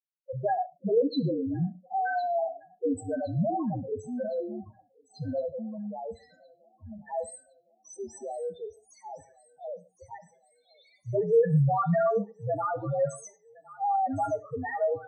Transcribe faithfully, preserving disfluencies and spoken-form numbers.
that coincidence is that a moment is known to know the life as sociologists have tested. The word mono, monogamous, monochromatic,